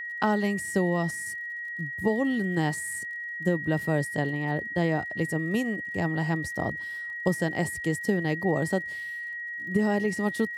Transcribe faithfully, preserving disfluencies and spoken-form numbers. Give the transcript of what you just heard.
Alingsås, Bollnäs dubbla föreställningar där jag, liksom min gamla hemstad, och sen Eskilstuna igår. Så att det har liksom varit så